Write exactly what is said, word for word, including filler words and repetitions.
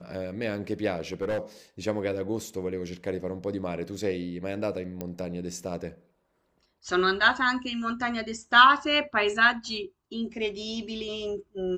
Eh, a me anche piace, però diciamo che ad agosto volevo cercare di fare un po' di mare. Tu sei mai andata in montagna d'estate? Sono andata anche in montagna d'estate, paesaggi incredibili, in- in-